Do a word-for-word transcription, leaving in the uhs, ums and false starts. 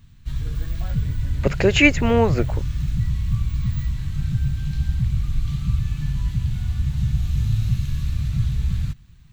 Подключить музыку.